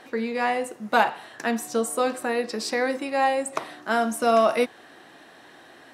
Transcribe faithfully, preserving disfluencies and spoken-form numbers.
for you guys, but I'm still so excited to share with you guys. Um, so if